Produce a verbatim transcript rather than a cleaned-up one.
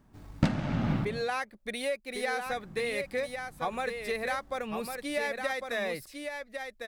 पिल्लाक प्रिय क्रिया सब देख हमर चेहरा पर मुस्की आबि जाइत अछि।